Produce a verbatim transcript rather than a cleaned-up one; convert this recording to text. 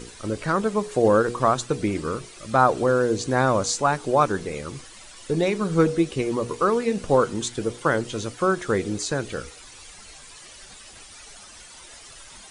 On account of a ford across the Beaver, about where is now a slack water dam, the neighborhood became of early importance to the French as a fur trading center.